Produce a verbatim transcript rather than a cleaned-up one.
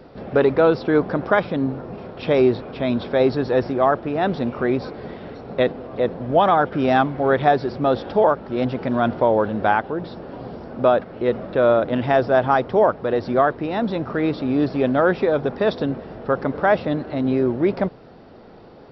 but it goes through compression change, change phases as the R P Ms increase. At, at one R P M, where it has its most torque, the engine can run forward and backwards, but it, uh, and it has that high torque. But as the R P Ms increase, you use the inertia of the piston for compression, and you recompress